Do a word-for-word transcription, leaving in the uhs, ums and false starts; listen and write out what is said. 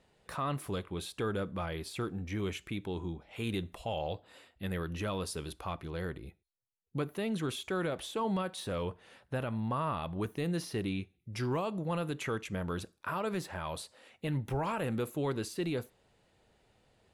Conflict was stirred up by certain Jewish people who hated Paul, and they were jealous of his popularity. But things were stirred up so much so that a mob within the city drug one of the church members out of his house and brought him before the city authorities.